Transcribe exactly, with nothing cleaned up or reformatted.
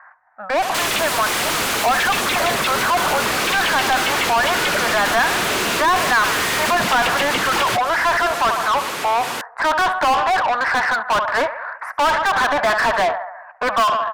বেদব্যাসের মতে অশোক ছিলেন প্রথম ও দ্বিতীয় শতাব্দীর পরের দিকের রাজা, যার নাম কেবল পাথরের ছোট অনুশাসনপত্র ও ছোট স্তম্ভের অনুশাসনপত্রে স্পষ্টভাবে দেখা যায় এবং